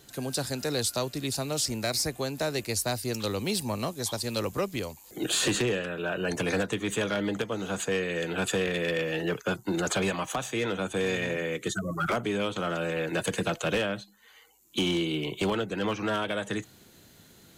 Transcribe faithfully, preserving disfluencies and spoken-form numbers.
que mucha gente lo está utilizando sin darse cuenta de que está haciendo lo mismo, ¿no? Que está haciendo lo propio. Sí, sí, la, la inteligencia artificial realmente pues nos hace nos hace nuestra vida más fácil, nos hace que seamos más rápidos a la hora de, de hacer ciertas tareas y, y bueno, tenemos una característica